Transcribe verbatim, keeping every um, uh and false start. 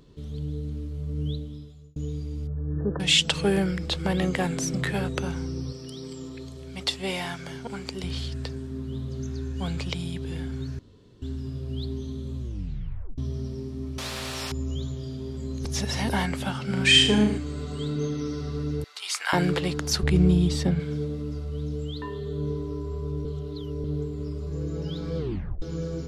Durchströmt meinen ganzen Körper mit Wärme und Licht und Liebe. Es ist einfach nur schön, diesen Anblick zu genießen.